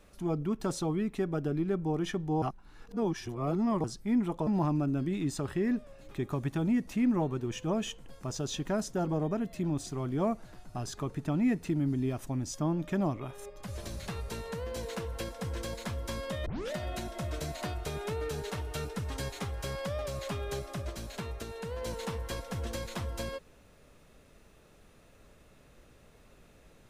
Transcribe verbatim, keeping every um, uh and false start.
و دو تساوی که به دلیل بارش با دوشوال از این رقم محمد نبی عیساخیل که کاپیتانی تیم را به دوش داشت پس از شکست در برابر تیم استرالیا از کاپیتانی تیم ملی افغانستان کنار رفت.